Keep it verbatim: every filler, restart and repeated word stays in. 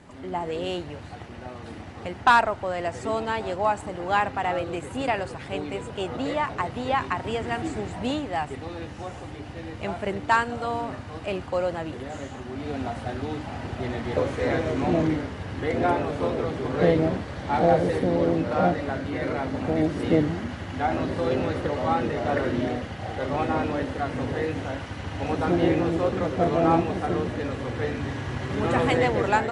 la de ellos. El párroco de la zona llegó a este lugar para bendecir a los agentes que día a día arriesgan sus vidas enfrentando el coronavirus. Venga a nosotros tu reino, hágase tu voluntad en la tierra como en el cielo. Danos hoy nuestro pan de cada día, perdona nuestras ofensas, como también nosotros perdonamos a los que nos ofenden. Mucha gente burlando